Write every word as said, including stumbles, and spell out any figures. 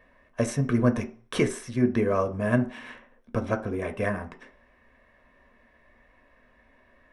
I simply want to kiss you, dear old man, but luckily I can't.